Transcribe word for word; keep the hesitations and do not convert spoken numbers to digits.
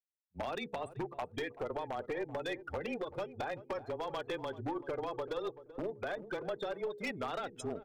મારી passbook update કરવા માટે મને ઘણી વખત બેંક પર જવા માટે મજબૂર કરવા બદલ હું બેંક કર્મચારીઓથી નારાજ છું.